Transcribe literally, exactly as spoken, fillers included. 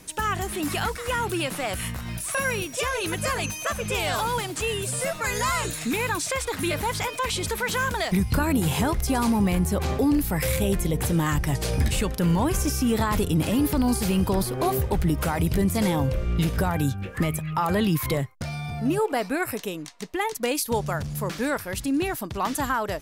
Sparen vind je ook in jouw B F F. Furry, Jelly, Metallic, Fluffy Tail. O M G, superleuk! Meer dan zestig B F F's en tasjes te verzamelen. Lucardi helpt jouw momenten onvergetelijk te maken. Shop de mooiste sieraden in een van onze winkels of op lucardi punt n l. Lucardi, met alle liefde. Nieuw bij Burger King, de plant-based Whopper. Voor burgers die meer van planten houden.